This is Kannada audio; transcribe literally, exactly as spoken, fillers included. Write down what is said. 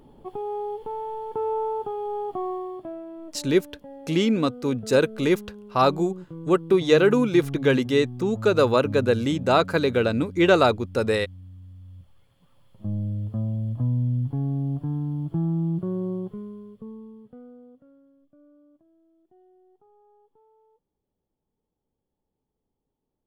ಲಿಫ್ಟ್, ಕ್ಲೀನ್ ಮತ್ತು ಜರ್ಕ್ ಲಿಫ್ಟ್ ಹಾಗೂ ಒಟ್ಟು ಎರಡೂ ಲಿಫ್ಟ್ಗಳಿಗೆ ತೂಕದ ವರ್ಗದಲ್ಲಿ ದಾಖಲೆಗಳನ್ನು ಇಡಲಾಗುತ್ತದೆ.